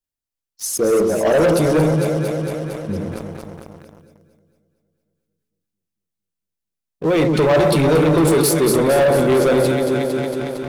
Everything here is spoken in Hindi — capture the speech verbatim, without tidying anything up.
सही है। और अगर चीजें वही तुम्हारी चीजें बिल्कुल फिक्स थी, तो मैं ये सारी चीजें